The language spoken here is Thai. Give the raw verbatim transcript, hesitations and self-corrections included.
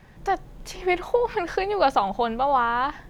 แต่ชีวิตคู่มันขึ้นอยู่กับสองคนปะวะ